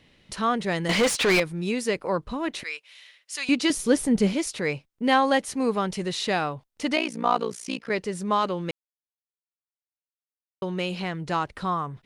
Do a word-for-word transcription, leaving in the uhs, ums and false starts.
Tundra in the history of music or poetry, so you just listen to history. Now let's move on to the show. Today's model secret is model mayhem dot com.